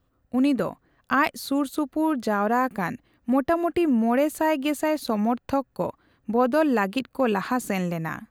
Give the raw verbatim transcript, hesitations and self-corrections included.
ᱩᱱᱤ ᱫᱚ ᱟᱡ ᱥᱩᱨᱥᱩᱯᱩᱨ ᱡᱟᱣᱨᱟ ᱟᱠᱟᱱ ᱢᱚᱴᱟᱢᱚᱴᱤ ᱢᱚᱲᱮ ᱥᱟᱭ ᱜᱮᱥᱟᱭ ᱥᱚᱢᱚᱨᱛᱷᱚᱠ ᱠᱚ ᱵᱚᱫᱚᱞ ᱞᱟᱹᱜᱤᱫ ᱠᱚ ᱞᱟᱦᱟ ᱥᱮᱱ ᱞᱮᱱᱟ ᱾